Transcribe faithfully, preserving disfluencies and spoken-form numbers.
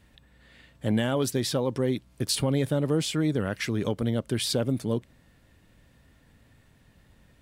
And now, as they celebrate its twentieth anniversary, they're actually opening up their seventh location.